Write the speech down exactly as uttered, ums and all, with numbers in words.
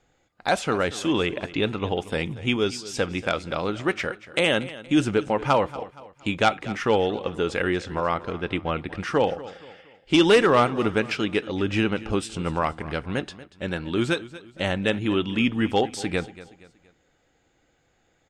As for Raisuli, at the end of the whole thing, he was seventy thousand dollars richer, and he was a bit more powerful. He got control of those areas of Morocco that he wanted to control. He later on would eventually get a legitimate post in the Moroccan government, and then lose it, and then he would lead revolts against...